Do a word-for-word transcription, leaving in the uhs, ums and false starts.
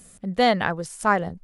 And then I was silent.